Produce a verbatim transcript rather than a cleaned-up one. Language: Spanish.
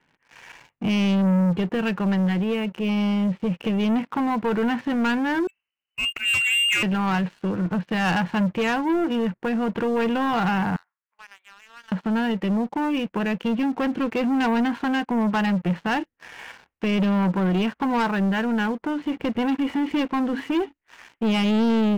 Eh, yo te recomendaría que si es que vienes como por una semana, vuelo al sur, o sea, a Santiago y después otro vuelo a... Bueno, yo vivo en la zona de Temuco y por aquí yo encuentro que es una buena zona como para empezar, pero podrías como arrendar un auto si es que tienes licencia de conducir y ahí